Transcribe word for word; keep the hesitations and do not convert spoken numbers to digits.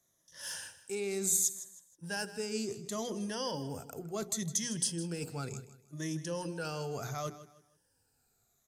is that they don't know what to do to make money. They don't know how